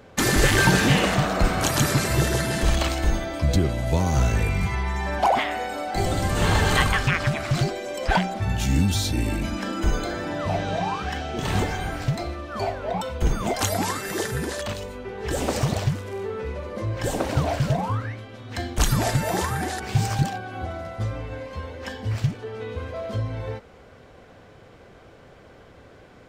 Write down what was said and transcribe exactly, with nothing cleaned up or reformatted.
Divine. Juicy.